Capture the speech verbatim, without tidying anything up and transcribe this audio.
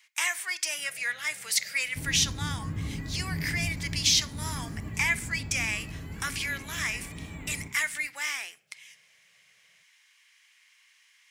Every day of your life was created for shalom. You were created to be shalom every day of your life in every way.